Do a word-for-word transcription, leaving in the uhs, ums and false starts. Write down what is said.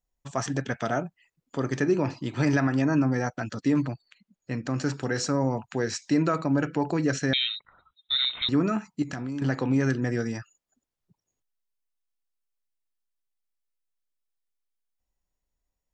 fácil de preparar, porque te digo, igual en la mañana no me da tanto tiempo. Entonces, por eso, pues tiendo a comer poco, ya sea desayuno y también la comida del mediodía.